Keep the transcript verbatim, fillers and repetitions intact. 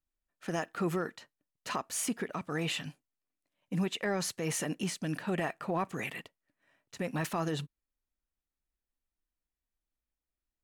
for that covert, top-secret operation in which Aerospace and Eastman Kodak cooperated to make my father's